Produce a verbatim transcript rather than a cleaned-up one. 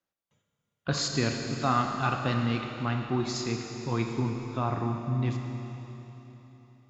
Ystyr dda arbennig mae'n bwysig oedd hwn farw nifer